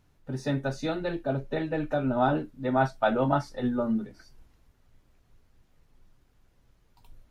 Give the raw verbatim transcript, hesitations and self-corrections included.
Presentación del cartel del Carnaval de Maspalomas en Londres.